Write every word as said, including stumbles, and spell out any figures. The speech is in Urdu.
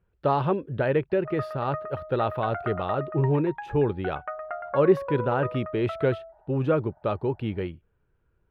تاہم، ڈائریکٹر کے ساتھ اختلافات کے بعد انہوں نے چھوڑ دیا اور اس کردار کی پیشکش پوجا گپتا کو کی گئی۔